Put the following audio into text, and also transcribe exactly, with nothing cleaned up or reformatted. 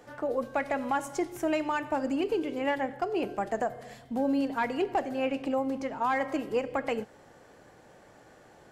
உட்பட்ட மஸ்ஜித் சுலைமான் பகுதியில் இன்று நிலநடுக்கம் ஏற்பட்டது. பூமியின் அடியில் பதினேழு கிலோமீட்டர் ஆழத்தில் ஏற்பட்ட